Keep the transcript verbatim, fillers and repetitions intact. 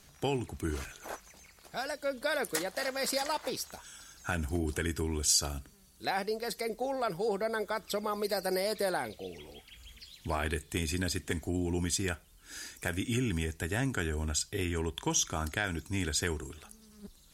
polkupyörällä. Hölkyn kölky ja terveisiä Lapista. Hän huuteli tullessaan. Lähdin kesken kullan huuhdonnan katsomaan, mitä tänne etelään kuuluu. Vaihdettiin siinä sitten kuulumisia. Kävi ilmi, että Jänkä-Joonas ei ollut koskaan käynyt niillä seuduilla.